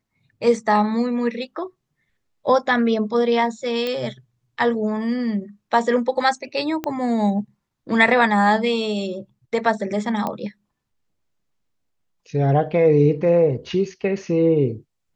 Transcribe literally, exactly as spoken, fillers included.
Está muy, muy rico. O también podría ser algún pastel un poco más pequeño, como una rebanada de, de pastel de zanahoria. Sí, ahora que dijiste cheesecake, sí,